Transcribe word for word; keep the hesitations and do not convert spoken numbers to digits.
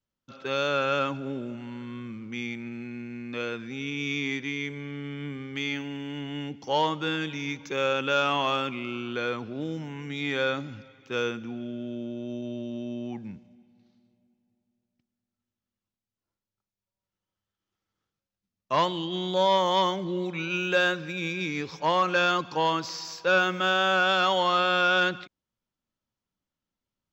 آتاهم من نذير من قبلك لعلهم يهتدون الله الذي خلق السماوات